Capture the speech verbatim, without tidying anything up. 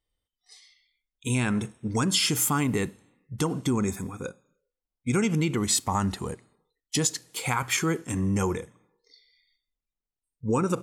And once you find it, don't do anything with it. You don't even need to respond to it. Just capture it and note it. One of the